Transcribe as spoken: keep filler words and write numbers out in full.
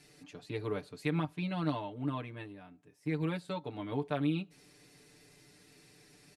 Si es grueso. Si es más fino, no, una hora y media antes. Si es grueso, como me gusta a mí,